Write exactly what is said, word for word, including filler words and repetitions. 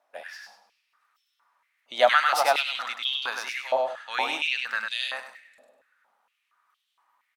Y llamando hacia la multitud les dijo: oíd y entended.